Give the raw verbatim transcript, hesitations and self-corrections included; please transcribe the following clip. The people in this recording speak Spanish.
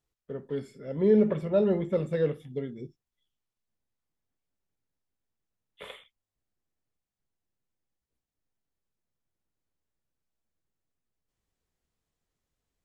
Pero pues a mí en lo personal me gusta la saga de los androides.